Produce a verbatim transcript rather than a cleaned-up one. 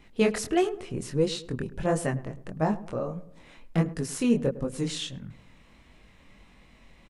He explained his wish to be present at the battle and to see the position.